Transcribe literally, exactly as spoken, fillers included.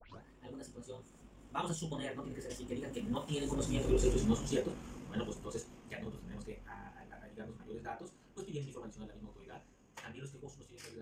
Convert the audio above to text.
alguna situación, vamos a suponer, no tiene que ser así, que digan que no tienen conocimiento de los hechos y no son ciertos, bueno, pues entonces ya nosotros tenemos que agregar los mayores datos, pues pidiendo información a la misma autoridad. También los quejosos nos tienen que ayudar